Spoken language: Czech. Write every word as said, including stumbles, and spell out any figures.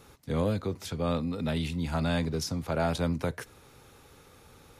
Jo, jako třeba na Jižní Hané, kde jsem farářem, tak